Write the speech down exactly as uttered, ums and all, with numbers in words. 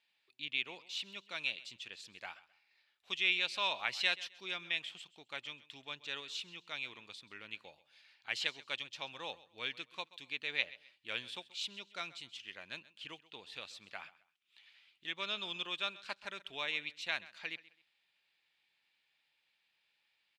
일 위로 십육 강에 진출했습니다. 호주에 이어서 아시아 축구연맹 소속 국가 중 두 번째로 십육 강에 오른 것은 물론이고 아시아 국가 중 처음으로 월드컵 두 개 대회 연속 십육 강 진출이라는 기록도 세웠습니다. 일본은 오늘 오전 카타르 도하에 위치한 칼리